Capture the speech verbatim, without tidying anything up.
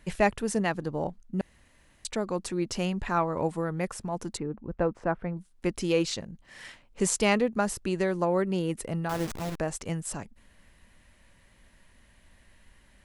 Effect was inevitable. No one struggled to retain power over a mixed multitude without suffering vitiation. His standard must be their lower needs and not his own best insight.